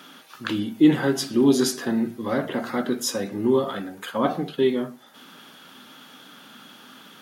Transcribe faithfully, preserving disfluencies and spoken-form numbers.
Die inhaltslosesten Wahlplakate zeigen nur einen Krawattenträger.